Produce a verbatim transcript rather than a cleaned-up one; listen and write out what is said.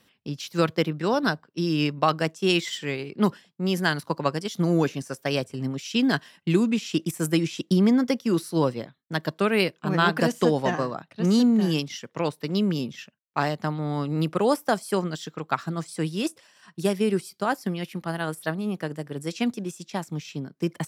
и четвертый ребенок, и богатейший, ну, не знаю, насколько богатейший, но очень состоятельный мужчина, любящий и создающий именно такие условия, на которые Ой, она ну готова красота, была. Не красота. меньше, просто не меньше. Поэтому не просто все в наших руках, оно все есть. Я верю в ситуацию. Мне очень понравилось сравнение, когда говорят, зачем тебе сейчас мужчина? Ты